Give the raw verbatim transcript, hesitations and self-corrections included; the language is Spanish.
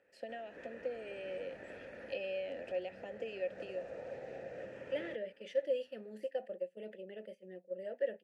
Suena bastante eh, relajante y divertido. Claro, es que yo te dije música porque fue lo primero que se me ocurrió, pero